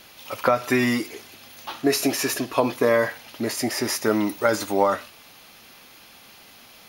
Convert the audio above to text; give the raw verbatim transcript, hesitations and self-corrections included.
I've got the misting system pump there, misting system reservoir.